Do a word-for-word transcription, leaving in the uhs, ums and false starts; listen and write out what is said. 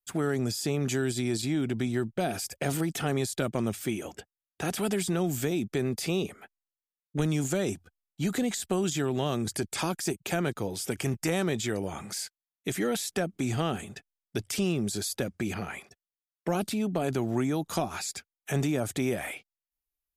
It's wearing the same jersey as you to be your best every time you step on the field. That's why there's no vape in team. When you vape, you can expose your lungs to toxic chemicals that can damage your lungs. If you're a step behind, the team's a step behind. Brought to you by The Real Cost and the F D A.